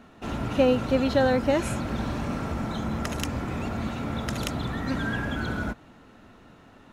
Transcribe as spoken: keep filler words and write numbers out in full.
Okay, give each other a kiss.